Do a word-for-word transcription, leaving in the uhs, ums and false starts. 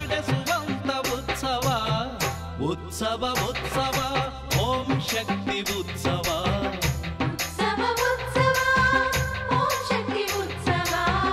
ನಡೆಸುವಂತ ಉತ್ಸವ ಉತ್ಸವ ಉತ್ಸವ ಓಂ ಶಕ್ತಿ ಉತ್ಸವ